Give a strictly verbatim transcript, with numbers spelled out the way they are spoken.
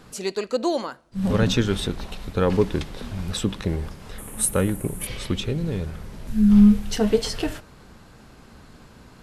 Или только дома. Врачи же все-таки тут работают сутками. Встают, ну, случайно, наверное. Ну, человеческий.